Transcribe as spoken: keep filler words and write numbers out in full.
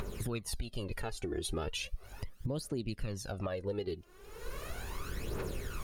avoid speaking to customers much, mostly because of my limited